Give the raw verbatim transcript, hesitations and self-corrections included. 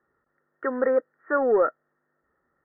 จุมเรียบสัว